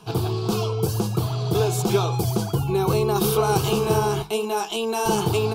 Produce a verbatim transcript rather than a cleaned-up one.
Let's go. Now ain't I fly, ain't I, ain't I, ain't I, ain't I.